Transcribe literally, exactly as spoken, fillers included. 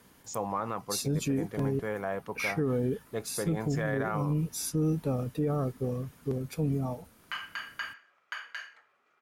humana, porque independientemente de la época, la experiencia era un... 斯的第二个和重要